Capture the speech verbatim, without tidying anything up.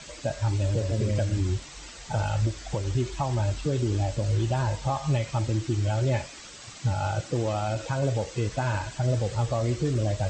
จะทำอย่างไรถึงจะมีบุคคลที่เข้ามาช่วยดูแลตรงนี้ได้เพราะในความเป็นจริงแล้วเนี่ยตัวทั้งระบบ Data ทั้งระบบอัลกอริทึมอะไรต่